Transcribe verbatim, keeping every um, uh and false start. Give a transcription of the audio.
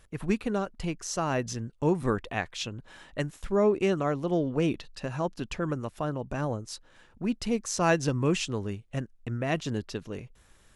if we cannot take sides in overt action and throw in our little weight to help determine the final balance, we take sides emotionally and imaginatively.